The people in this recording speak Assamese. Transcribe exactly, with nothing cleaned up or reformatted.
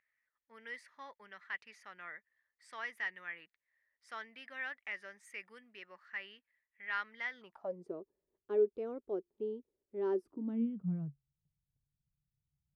ঊনৈছশ ঊনষাঠি চনৰ ছয় জানুৱাৰীত চণ্ডীগড়ত এজন চেগুন ব্যৱসায়ী ৰামলাল নিখঞ্জ আৰু তেওঁৰ পত্নী ৰাজকুমাৰীৰ ঘৰত